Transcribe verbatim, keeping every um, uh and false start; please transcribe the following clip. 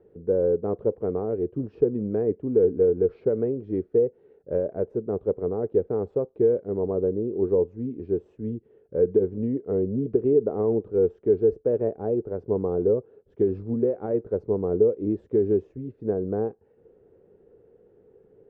de, d'entrepreneur et tout le cheminement et tout le, le, le chemin que j'ai fait euh, à titre d'entrepreneur qui a fait en sorte qu'à un moment donné, aujourd'hui, je suis euh, devenu un hybride entre ce que j'espérais être à ce moment-là, ce que je voulais être à ce moment-là et ce que je suis finalement